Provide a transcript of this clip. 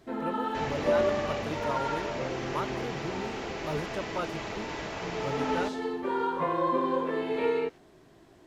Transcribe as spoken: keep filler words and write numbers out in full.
प्रमुख मलयालम पत्रिकाओं में मातृभूमि, अझचप्पाथिक्कू, वनिता